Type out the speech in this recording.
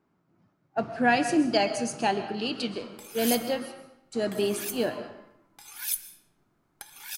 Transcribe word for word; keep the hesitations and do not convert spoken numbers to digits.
A price index is calculated relative to a base year.